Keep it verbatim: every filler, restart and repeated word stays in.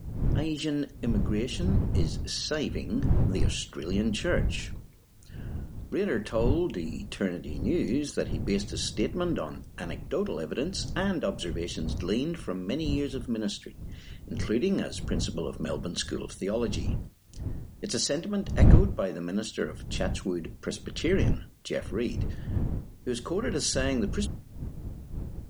Asian immigration is saving the Australian Church. Rader told Eternity News that he based his statement on anecdotal evidence and observations gleaned from many years of ministry, including as principal of Melbourne School of Theology. It's a sentiment echoed by the minister of Chatswood Presbyterian, Jeff Reed, who is quoted as saying the